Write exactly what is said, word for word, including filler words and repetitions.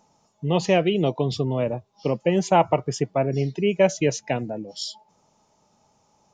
No se avino con su nuera, propensa a participar en intrigas y escándalos.